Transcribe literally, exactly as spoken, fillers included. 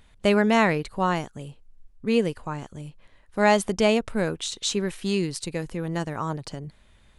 They were married quietly, really quietly, for as the day approached she refused to go through another Oniton.